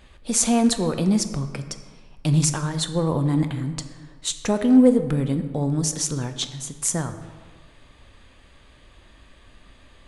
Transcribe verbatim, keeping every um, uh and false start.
His hands were in his pocket, and his eyes were on an ant, struggling with a burden almost as large as itself.